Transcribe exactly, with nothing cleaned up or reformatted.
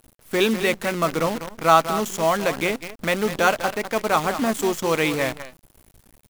Film ਦੇਖਣ ਮਗਰੋਂ ਰਾਤ ਨੂੰ ਸੌਣ ਲੱਗੇ ਮੈਨੂੰ ਡਰ ਅਤੇ ਘਬਰਾਹਟ ਮਹਿਸੂਸ ਹੋ ਰਹੀ ਹੈ।